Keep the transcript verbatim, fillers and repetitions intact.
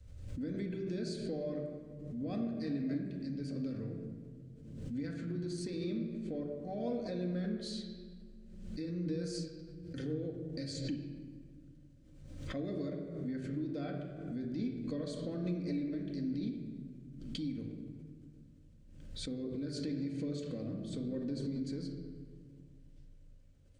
When we do this for one element in this other row, we have to do the same for all elements in this row S two. However, we have to do that with the corresponding element in the key row. So let's take the first column. So what this means is,